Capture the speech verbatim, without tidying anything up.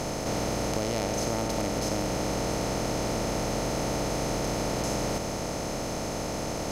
But yeah, it's around twenty percent.